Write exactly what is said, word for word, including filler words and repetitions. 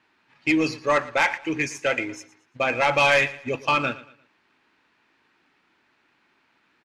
He was brought back to his studies by Rabbi Yochanan.